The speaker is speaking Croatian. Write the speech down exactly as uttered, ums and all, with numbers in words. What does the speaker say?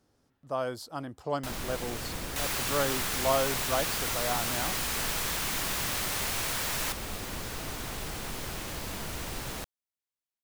Those unemployment levels at the very low rates that they are now.